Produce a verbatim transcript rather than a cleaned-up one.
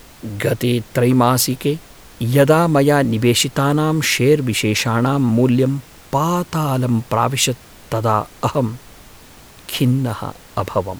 गते त्रैमासिके यदा मया निवेशितानां शेर् विशेषाणां मूल्यं पातालं प्राविशत् तदा अहं खिन्नः अभवम्।